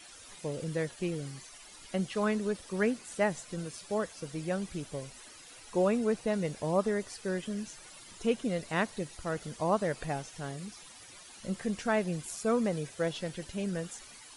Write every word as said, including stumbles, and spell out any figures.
in their feelings, and joined with great zest in the sports of the young people, going with them in all their excursions, taking an active part in all their pastimes, and contriving so many fresh entertainments